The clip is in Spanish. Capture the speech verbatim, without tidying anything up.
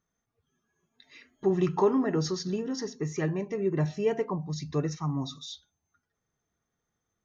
Publicó numerosos libros, especialmente biografías de compositores famosos.